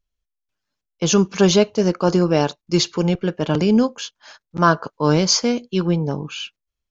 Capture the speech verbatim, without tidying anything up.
És un projecte de codi obert disponible per a Linux, Mac O S i Windows.